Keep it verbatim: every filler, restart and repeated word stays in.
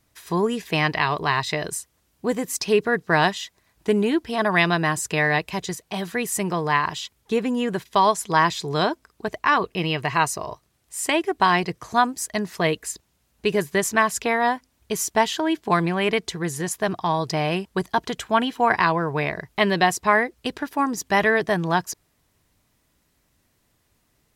fully fanned out lashes. With its tapered brush, the new Panorama Mascara catches every single lash, giving you the false lash look without any of the hassle. Say goodbye to clumps and flakes, because this mascara is specially formulated to resist them all day with up to twenty-four hour wear. And the best part, it performs better than Luxe